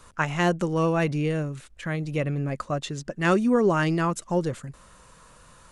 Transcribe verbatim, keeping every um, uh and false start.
I had the low idea of trying to get him in my clutches, but now you are lying. Now it's all different.